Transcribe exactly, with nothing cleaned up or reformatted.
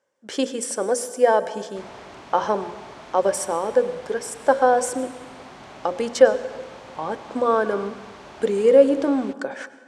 भिः समस्याभिः अहम् अवसादग्रस्तः अस्मि, अपि च आत्मानं प्रेरयितुं कष्टम्।